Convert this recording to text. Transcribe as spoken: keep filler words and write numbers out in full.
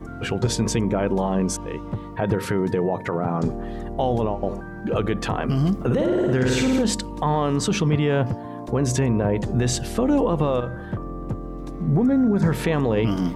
social distancing guidelines. They had their food, they walked around. All in all, a good time. Mm-hmm. Then there surfaced on social media Wednesday night this photo of a woman with her family mm.